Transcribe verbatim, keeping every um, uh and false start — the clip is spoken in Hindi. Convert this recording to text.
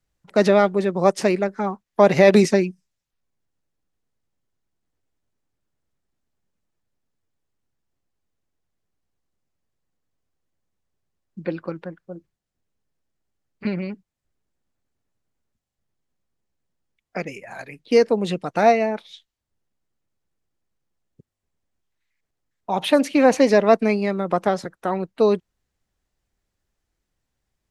आपका जवाब मुझे बहुत सही लगा और है भी सही। बिल्कुल बिल्कुल। हम्म हम्म। अरे यार ये तो मुझे पता है यार। ऑप्शंस की वैसे जरूरत नहीं है, मैं बता सकता हूँ तो।